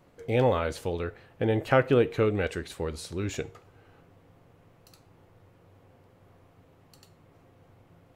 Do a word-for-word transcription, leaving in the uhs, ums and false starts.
Analyze folder, and then calculate code metrics for the solution.